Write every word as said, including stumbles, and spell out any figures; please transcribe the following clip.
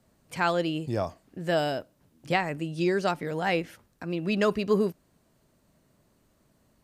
mortality, yeah, the yeah the years off your life. I mean, we know people who've